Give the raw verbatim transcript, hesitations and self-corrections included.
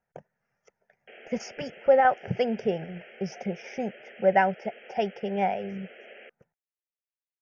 To speak without thinking is to shoot without taking aim.